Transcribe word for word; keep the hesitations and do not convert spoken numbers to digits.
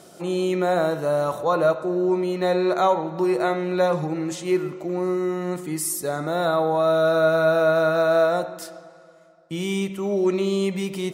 ماذا خلقوا من الأرض أم لهم شرك في السماوات ائتوني بكتاب